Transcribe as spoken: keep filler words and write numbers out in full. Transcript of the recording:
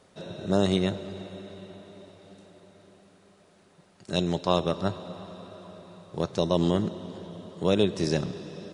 ما هي المطابقة والتضمن والالتزام؟